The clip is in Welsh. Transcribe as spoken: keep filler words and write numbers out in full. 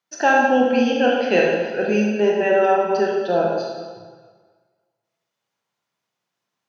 Gan bob un o'r cyrff yr un lefel o awdurdod.